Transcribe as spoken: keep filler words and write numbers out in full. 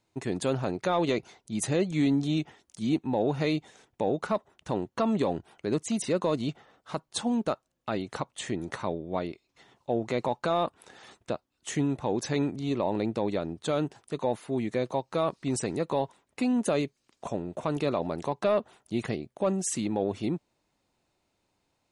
權進行交易，而且願意以武器、補給同金融嚟到支持一個以核衝突危及全球為傲嘅國家。川普稱伊朗領導人將一個富裕嘅國家變成一個經濟窮困嘅流民國家，以其軍事冒險